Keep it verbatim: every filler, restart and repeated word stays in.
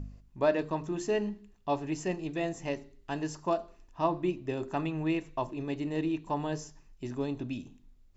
but the confluence of recent events has underscored how big the coming wave of imaginary commerce is going to be.